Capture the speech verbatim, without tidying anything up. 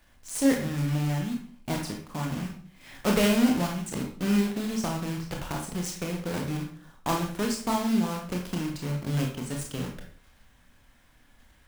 "Certainly, ma'am," answered Corney. Obeying at once, and immediately resolving to deposit his fair burden on the first fallen log they came to and make his escape.